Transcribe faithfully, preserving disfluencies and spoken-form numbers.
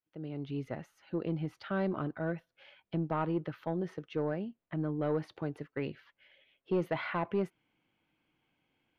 the man Jesus, who in his time on earth embodied the fullness of joy and the lowest points of grief. He is the happiest